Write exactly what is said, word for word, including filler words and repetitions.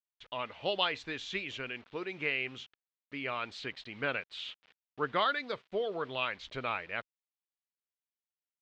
on home ice this season, including games beyond sixty minutes. Regarding the forward lines tonight, after